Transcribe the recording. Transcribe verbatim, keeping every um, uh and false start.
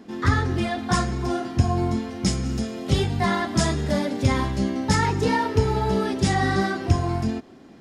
Ambil pakurmu, kita bekerja, tak jemu-jemu.